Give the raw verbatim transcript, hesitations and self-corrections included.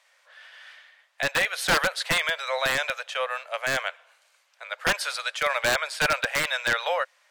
And David's servants came into the land of the children of Ammon. And the princes of the children of Ammon said unto Hanun their lord,